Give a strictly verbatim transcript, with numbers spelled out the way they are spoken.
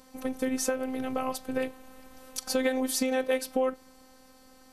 one point three seven million barrels per day. So again, we've seen it export